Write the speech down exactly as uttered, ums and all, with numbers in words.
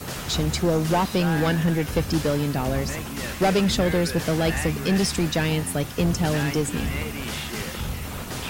to a whopping one hundred fifty billion dollars, rubbing shoulders with the likes of industry giants like Intel and Disney.